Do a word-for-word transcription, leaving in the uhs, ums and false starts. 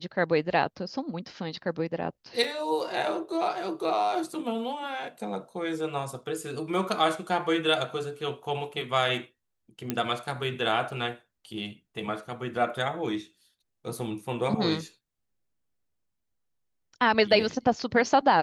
de carboidrato. Eu sou muito fã de carboidrato. Eu, eu, go- eu gosto, mas não é aquela coisa, nossa, preciso. O meu, ca- acho que o carboidrato, a coisa que eu como que vai, que me dá mais carboidrato, né? Que tem mais carboidrato é arroz. Eu sou muito fã do Uhum. arroz. Ah, mas daí você E, tá super saudável.